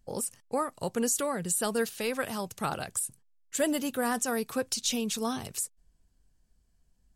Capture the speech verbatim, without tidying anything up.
or open a store to sell their favorite health products. Trinity grads are equipped to change lives.